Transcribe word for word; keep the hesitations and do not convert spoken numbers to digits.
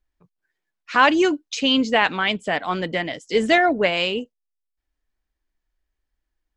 How do you change that mindset on the dentist? Is there a way?